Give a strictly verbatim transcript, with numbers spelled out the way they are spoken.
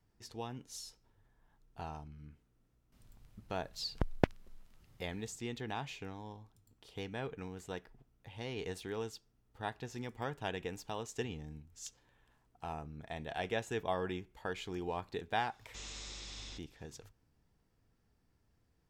least once. Um, but Amnesty International came out and was like, hey, Israel is practicing apartheid against Palestinians. Um, and I guess they've already partially walked it back because of